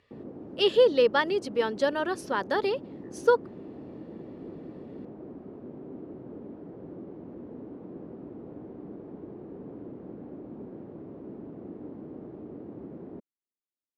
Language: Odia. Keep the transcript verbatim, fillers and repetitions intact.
ଏହି ଲେବାନିଜ୍ ବ୍ୟଞ୍ଜନର ସ୍ୱାଦରେ ସୁକ୍